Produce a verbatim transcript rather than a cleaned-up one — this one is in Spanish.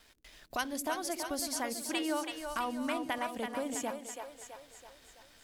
Cuando estamos expuestos al frío, aumenta la frecuencia